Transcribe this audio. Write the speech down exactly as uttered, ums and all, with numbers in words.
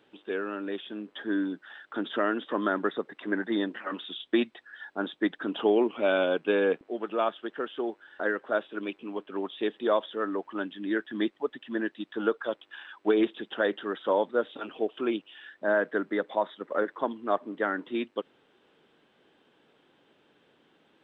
there in relation to concerns from members of the community in terms of speed and speed control. Uh, the, over the last week or so, I requested a meeting with the road safety officer and local engineer to meet with the community to look at ways to try to resolve this, and hopefully uh, there'll be a positive outcome, not guaranteed, but